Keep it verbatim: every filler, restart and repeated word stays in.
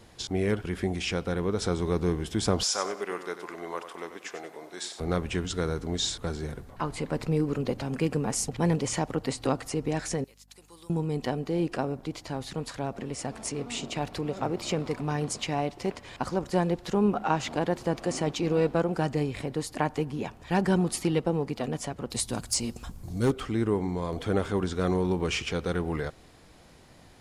მიერ ბრიფინგის ჩატარება და საზოგადოებისთვის ამ სამი პრიორიტეტული მიმართულებით ჩვენი გუნდის ნაბიჯების გადადგმის გაზიარება. აუცილებლად მიუბრუნდეთ ამ გეგმას. მანამდე საპროტესტო აქციები ახსენეთ. მომენტამდე იკავებდით თავს, რომ ცხრა აპრილის აქციებში ჩართულიყავით, შემდეგ მაინც ჩაერთეთ. ახლა ბრძანებთ, რომ აშკარად დადგა საჭიროება, რომ გადაიხედოს სტრატეგია. რა გამოცდილება მოგიტანათ საპროტესტო აქციებმა? მე ვთვლი, რომ ამ თვენახევრის განმავლობაში ჩატარებულია